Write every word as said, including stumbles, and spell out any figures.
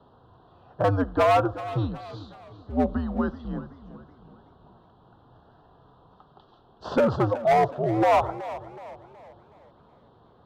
and the God of peace will be with you. Says an awful lot